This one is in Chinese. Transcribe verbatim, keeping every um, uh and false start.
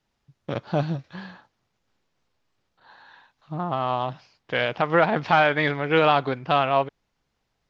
啊，对，他不是还拍了那个什么《热辣滚烫》，然后